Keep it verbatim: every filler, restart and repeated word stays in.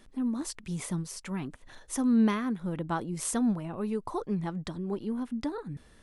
There must be some strength, some manhood about you somewhere, or you couldn't have done what you have done.